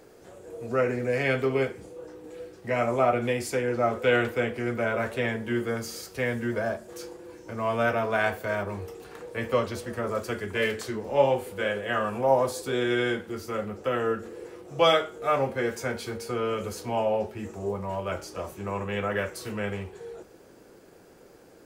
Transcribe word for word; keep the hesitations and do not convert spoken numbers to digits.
I'm ready to handle it. Got a lot of naysayers out there thinking that I can't do this, can't do that, and all that. I laugh at them. They thought just because I took a day or two off that Aaron lost it, this, that, and the third. But I don't pay attention to the small people and all that stuff. You know what I mean? I got too many